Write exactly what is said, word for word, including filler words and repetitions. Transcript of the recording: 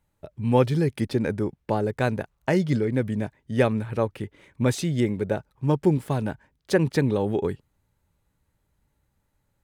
Modular kitchen ꯑꯗꯨ ꯄꯥꯜꯂꯀꯥꯟꯗ ꯑꯩꯒꯤ ꯂꯣꯏꯅꯕꯤꯅ ꯌꯥꯝꯅ ꯍꯔꯥꯎꯈꯤ꯫ ꯃꯁꯤ ꯌꯦꯡꯕꯗ ꯃꯄꯨꯡ ꯐꯥꯅ ꯆꯪ ꯆꯪ ꯂꯥꯎꯕ ꯑꯣꯏ꯫